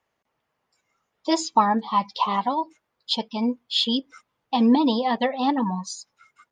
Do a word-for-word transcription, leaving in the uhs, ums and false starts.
This farm had cattle, chicken, sheep, and many other animals.